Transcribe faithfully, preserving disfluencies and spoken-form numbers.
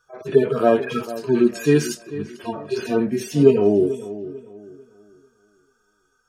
Der Bereitschaftspolizist hebt sein Visier hoch.